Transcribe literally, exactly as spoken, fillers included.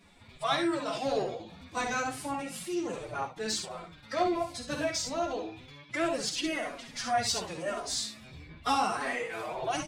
Fire in the hole! I got a funny feeling about this one. Go up to the next level! Gun is jammed. Try something else. I like